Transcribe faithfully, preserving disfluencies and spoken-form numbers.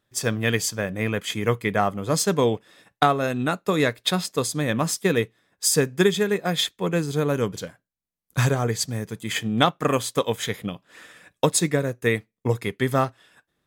Sice měli své nejlepší roky dávno za sebou, ale na to, jak často jsme je mastili, se drželi až podezřele dobře. Hráli jsme je totiž naprosto o všechno. O cigarety, loky piva